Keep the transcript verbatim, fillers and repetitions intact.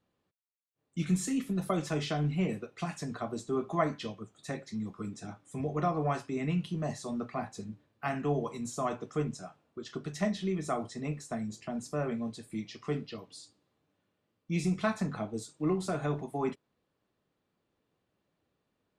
You can see from the photo shown here that platen covers do a great job of protecting your printer from what would otherwise be an inky mess on the platen and or inside the printer, which could potentially result in ink stains transferring onto future print jobs. Using platen covers will also help avoid